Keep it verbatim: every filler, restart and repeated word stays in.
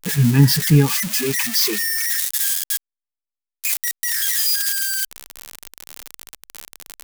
the immensity of the vacancy.